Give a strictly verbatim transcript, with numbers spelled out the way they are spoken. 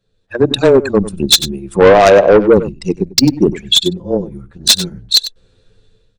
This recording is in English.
Have entire confidence in me, for I already take a deep interest in all your concerns.